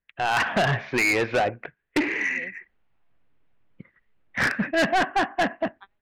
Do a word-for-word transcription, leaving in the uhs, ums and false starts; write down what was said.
Ah, sí, exacto. Así es.